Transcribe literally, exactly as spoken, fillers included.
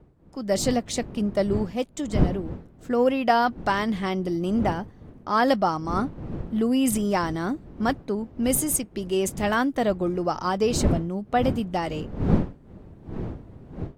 ನಾಲ್ಕು ದಶಲಕ್ಷಕ್ಕಿಂತಲೂ ಹೆಚ್ಚು ಜನರು ಫ್ಲೋರಿಡಾ ಪ್ಯಾನ್‌ಹ್ಯಾಂಡಲ್‌ನಿಂದ ಆಲಬಾಮಾ, ಲೂಯಿಜಿಯಾನಾ ಮತ್ತು ಮಿಸಿಸಿಪ್ಪಿಗೆ ಸ್ಥಳಾಂತರಗೊಳ್ಳುವ ಆದೇಶವನ್ನು ಪಡೆದಿದ್ದಾರೆ.